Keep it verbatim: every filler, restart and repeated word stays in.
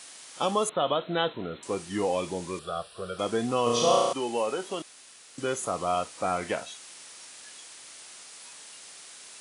اما سبت نتونست با دیو آلبوم رو ضبط کنه و به ناچار دوباره به سبت برگشت.